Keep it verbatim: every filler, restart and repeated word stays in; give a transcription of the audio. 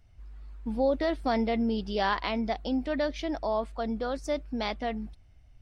Voter-funded media and the introduction of Condorcet methods